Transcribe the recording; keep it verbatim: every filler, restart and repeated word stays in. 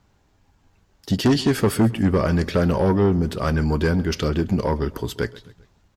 Die Kirche verfügt über eine kleine Orgel mit einem modern gestalteten Orgelprospekt.